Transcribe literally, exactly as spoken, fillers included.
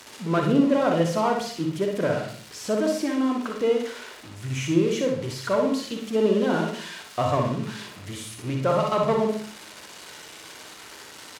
महीन्द्रा रिसार्ट्स् इत्यत्र सदस्यानां कृते विशेष डिस्कौण्ट्स् इत्यनेन अहं विस्मितः अभवम्।